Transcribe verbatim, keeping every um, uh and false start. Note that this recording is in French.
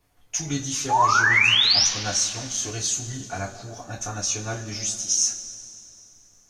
Tous les différends juridiques entre nations seraient soumis à la Cour internationale de justice.